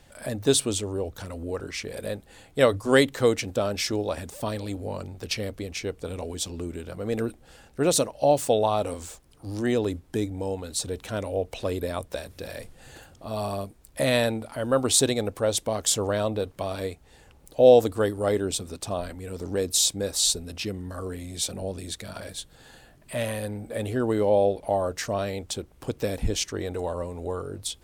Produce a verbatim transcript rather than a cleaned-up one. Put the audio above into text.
And this was a real kind of watershed. And, you know, a great coach in Don Shula had finally won the championship that had always eluded him. I mean, there, there was just an awful lot of really big moments that had kind of all played out that day. Uh, and I remember sitting in the press box surrounded by all the great writers of the time, you know, the Red Smiths and the Jim Murrays and all these guys. And and here we all are trying to put that history into our own words.